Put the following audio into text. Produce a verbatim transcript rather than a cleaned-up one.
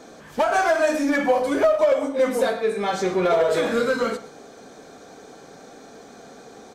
Madame elle dit n'importe où, il y a encore une ça que je marche là.